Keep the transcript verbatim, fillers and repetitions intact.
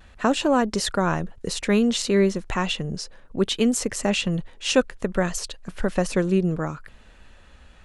How shall I describe the strange series of passions which in succession shook the breast of Professor Liedenbrock?